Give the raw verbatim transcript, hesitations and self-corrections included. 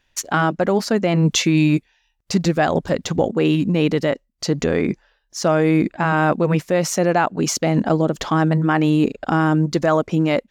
uh, but also then to to develop it to what we needed it to do. So uh, when we first set it up, we spent a lot of time and money um, developing it